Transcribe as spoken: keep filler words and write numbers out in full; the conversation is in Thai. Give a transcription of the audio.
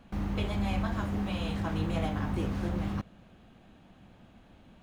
เป็นยังไงบ้างคะคุณเมย์คราวนี้มีอะไรมาอัปเดตเพิ่มไหมคะ